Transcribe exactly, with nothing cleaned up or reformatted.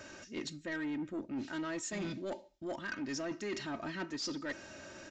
it's very important. And I think mm. what what happened is I did have I had this sort of great